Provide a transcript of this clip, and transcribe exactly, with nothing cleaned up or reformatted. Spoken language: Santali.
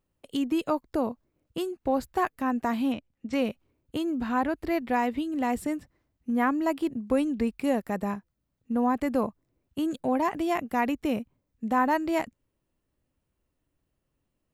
ᱤᱫᱤ ᱚᱠᱛᱚ ᱤᱧ ᱯᱚᱥᱛᱟᱜ ᱠᱟᱱ ᱛᱟᱦᱮᱸ ᱡᱮ ᱤᱧ ᱵᱷᱟᱨᱚᱛ ᱨᱮ ᱰᱨᱟᱭᱵᱷᱤᱝ ᱞᱟᱭᱥᱮᱱᱥ ᱧᱟᱢ ᱞᱟᱹᱜᱤᱫ ᱵᱟᱹᱧ ᱨᱤᱠᱟᱹ ᱟᱠᱟᱫᱟ ᱾ ᱱᱚᱶᱟ ᱛᱮᱫᱚ ᱤᱧ ᱚᱲᱟᱜ ᱨᱮᱭᱟᱜ ᱜᱟᱹᱰᱤᱛᱮ ᱫᱟᱬᱟᱱ ᱨᱮᱭᱟᱜ